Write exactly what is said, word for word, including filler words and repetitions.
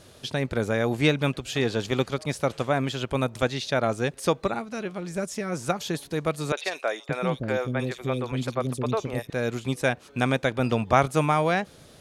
impreza, ja uwielbiam tu przyjeżdżać, wielokrotnie startowałem, myślę, że ponad dwadzieścia razy. Co prawda rywalizacja zawsze jest tutaj bardzo zacięta i ten rok będzie wyglądał myślę bardzo podobnie. Te różnice na metach będą bardzo małe.